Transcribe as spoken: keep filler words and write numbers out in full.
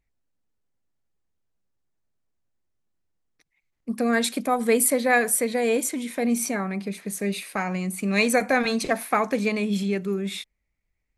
Então, eu acho que talvez seja, seja esse o diferencial, né, que as pessoas falem, assim, não é exatamente a falta de energia dos,